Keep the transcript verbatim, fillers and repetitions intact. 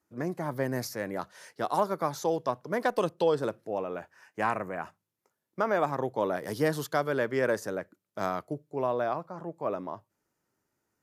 Menkää veneeseen ja, ja alkakaa soutaa, menkää tuonne toiselle puolelle järveä. Mä menen vähän rukoilemaan ja Jeesus kävelee viereiselle ää, kukkulalle ja alkaa rukoilemaan.